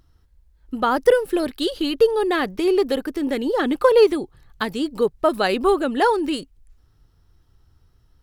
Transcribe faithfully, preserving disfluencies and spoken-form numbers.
Bathroom ఫ్లోర్కి heating ఉన్న అద్దె ఇల్లు దొరుకుతుందని అనుకోలేదు. అది గొప్ప వైభోగంలా ఉంది!